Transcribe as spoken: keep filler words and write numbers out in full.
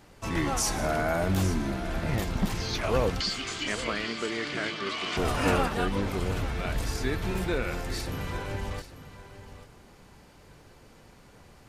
It's time. Man, scrubs. Can't play anybody or characters before. They're usually like sitting ducks.